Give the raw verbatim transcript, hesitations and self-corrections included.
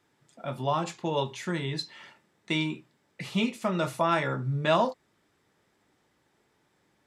of lodgepole trees, the heat from the fire melts